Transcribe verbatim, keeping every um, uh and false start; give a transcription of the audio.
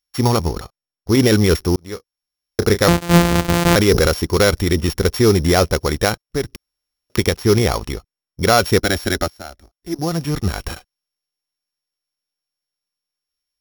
lavoro. Qui nel mio studio precarie per assicurarti registrazioni di alta qualità per applicazioni audio. Grazie per essere passato e buona giornata.